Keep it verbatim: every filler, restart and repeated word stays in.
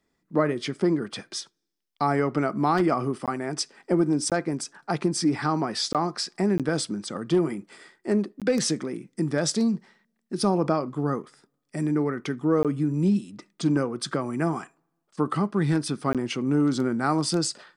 right at your fingertips. I open up my Yahoo Finance, and within seconds, I can see how my stocks and investments are doing. And basically, investing is all about growth. And in order to grow, you need to know what's going on. For comprehensive financial news and analysis,